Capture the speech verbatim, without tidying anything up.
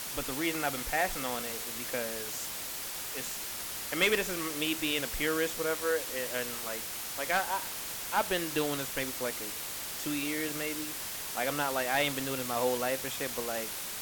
but the reason I've been passing on it is because it's, and maybe this is me being a purist, whatever, and, and like, like I, I, I've been doing this maybe for like a, two years, maybe. Like, I'm not like, I ain't been doing it my whole life and shit, but like,